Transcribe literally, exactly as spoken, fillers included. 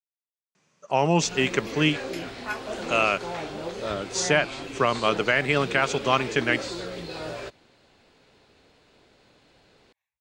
Almost a complete uh, uh, set from uh, the Van Halen Castle Donington nineteen